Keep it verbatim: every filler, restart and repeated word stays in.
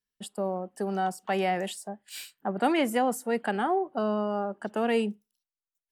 что ты у нас появишься. А потом я сделала свой канал, э, который